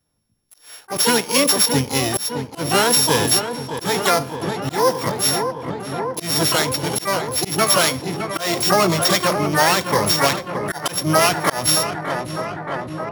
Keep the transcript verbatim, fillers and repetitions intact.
What's really interesting is the verse says, take up your cross. Jesus is saying to the disciples, he's not saying, hey, follow me, take up my cross, like, it's my cross.